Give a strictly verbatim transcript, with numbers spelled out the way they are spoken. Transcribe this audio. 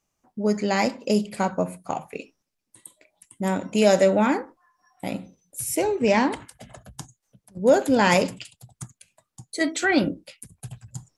would like a cup of coffee. Now the other one, right? Sylvia would like to drink